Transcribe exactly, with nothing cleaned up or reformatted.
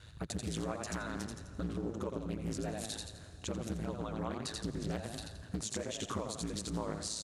I took his right hand, and Lord Godalming his left. Jonathan held my right with his left, and stretched across to Mister Morris.